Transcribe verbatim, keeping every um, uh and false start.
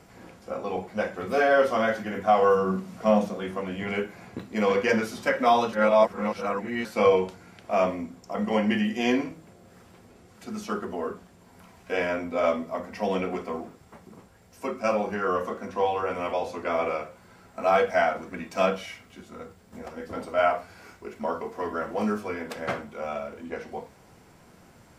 It's that little connector there, so I'm actually getting power constantly from the unit. You know, again, this is technology I offer no shadow we, so um, I'm going MIDI in to the circuit board, and um, I'm controlling it with a foot pedal here, or a foot controller, and then I've also got a, an iPad with MIDI Touch, which is a you know an expensive app, which Marco programmed wonderfully, and, and uh, you guys will